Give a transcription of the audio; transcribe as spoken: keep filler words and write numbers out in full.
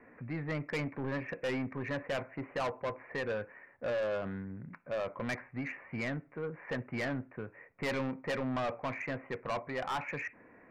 Dizem que a inteligência, a inteligência artificial pode ser, uh, uh, como é que se diz, ciente, sentiente, ter, um, ter uma consciência própria. Achas